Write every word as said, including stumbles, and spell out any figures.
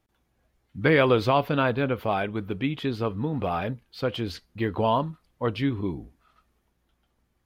Bale is often identified with the beaches of Mumbai, such as Girguam or Juhu.